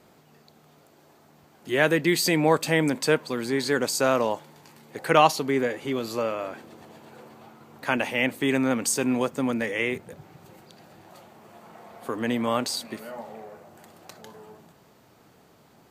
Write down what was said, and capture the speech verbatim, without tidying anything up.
Yeah, they do seem more tame than tipplers, easier to settle. It could also be that he was uh, kind of hand feeding them and sitting with them when they ate for many months.